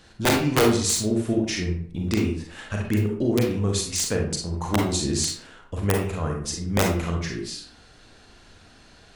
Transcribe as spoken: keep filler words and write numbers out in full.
Lady Rose's small fortune, indeed, had been already mostly spent on causes of many kinds in many countries.